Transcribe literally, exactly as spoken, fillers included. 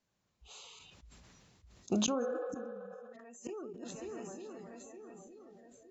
джой как ты думаешь я красивый